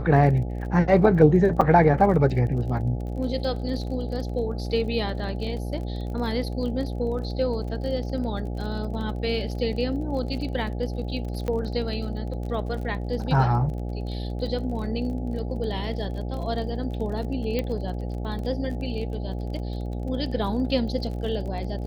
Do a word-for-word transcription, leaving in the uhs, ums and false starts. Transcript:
पकड़ाया नहीं। हाँ, एक बार गलती से पकड़ा गया था बट बच गए थे उस बार में। मुझे तो अपने स्कूल का स्पोर्ट्स डे भी याद आ गया इससे। हमारे स्कूल में स्पोर्ट्स डे होता था, जैसे वहाँ पे स्टेडियम में होती थी प्रैक्टिस, क्योंकि स्पोर्ट्स डे वही होना है तो प्रॉपर प्रैक्टिस भी हाँ हाँ करनी थी। तो जब मॉर्निंग हम लोग को बुलाया जाता था और अगर हम थोड़ा भी लेट हो जाते थे, पाँच दस मिनट भी लेट हो जाते थे, तो पूरे ग्राउंड के हमसे चक्कर लगवाए जाते